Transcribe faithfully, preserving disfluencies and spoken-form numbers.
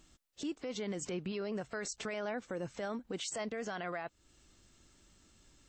Heat Vision is debuting the first trailer for the film, which centers on a rap